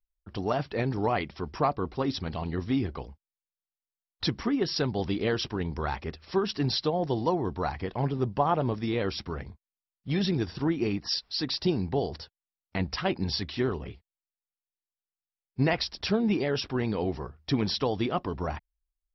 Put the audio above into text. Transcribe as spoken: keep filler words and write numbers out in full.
left and right for proper placement on your vehicle. To pre-assemble the air spring bracket, first install the lower bracket onto the bottom of the air spring using the three eighths sixteen bolt and tighten securely. Next, turn the air spring over to install the upper bracket.